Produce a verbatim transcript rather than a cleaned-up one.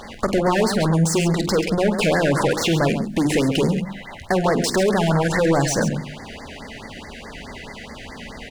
But the wise woman seemed to take no care of what she might be thinking, and went straight on with her lesson.